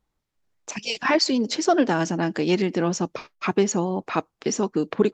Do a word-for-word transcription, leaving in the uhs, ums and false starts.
자기가 할 수 있는 최선을 다하잖아. 그러니까 예를 들어서 밥- 밥에서 밥에서 그 보리